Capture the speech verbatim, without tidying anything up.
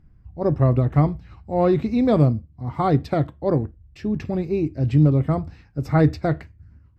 autoproud dot com, or you can email them uh, high tech auto two twenty-eight at gmail dot com. That's high tech